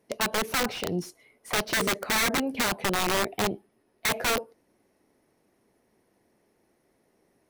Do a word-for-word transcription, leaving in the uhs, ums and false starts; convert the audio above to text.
to other functions, such as a carbon calculator and echo